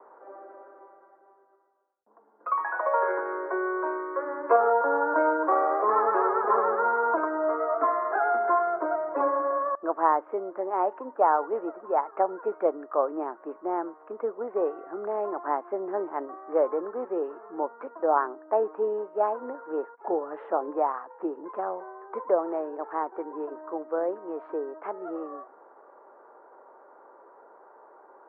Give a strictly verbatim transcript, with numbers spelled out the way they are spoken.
Ngọc Hà xin thân ái kính chào quý vị thính giả trong chương trình Cội Nhạc Việt Nam. Kính thưa quý vị, hôm nay Ngọc Hà xin hân hạnh gửi đến quý vị một trích đoạn Tây Thi Gái Nước Việt của soạn giả Viễn Châu. Trích đoạn này Ngọc Hà trình diễn cùng với nghệ sĩ Thanh Hiền.